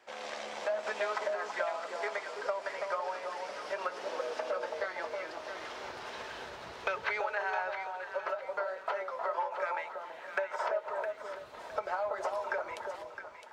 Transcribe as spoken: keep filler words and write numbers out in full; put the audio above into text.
That's the news is, y'all. It makes so many going and listen to material music. But we want to have a Blackbird takeover homecoming that's separate from Howard's homecoming.